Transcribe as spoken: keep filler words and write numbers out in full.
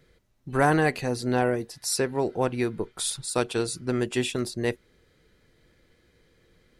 Branagh has narrated several audiobooks, such as "The Magician's Nephew".